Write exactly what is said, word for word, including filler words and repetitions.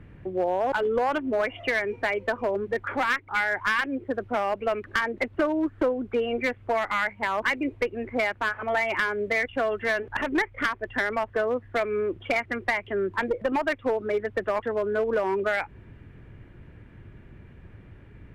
wall. A lot of moisture inside the home. The cracks are adding to the problem, and it's so, so dangerous for our health. I've been speaking to a family, and their children have missed half a term of school from chest infections, and the mother told me that the doctor will no longer